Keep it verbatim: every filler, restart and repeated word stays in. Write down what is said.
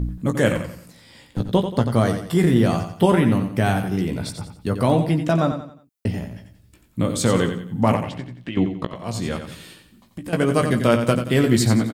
No kerro. No totta kai kirjaa Torinon Kääriliinasta, joka onkin tämän eheemme. No se oli varmasti tiukka asia. Pitää vielä tarkentaa, että Elvishän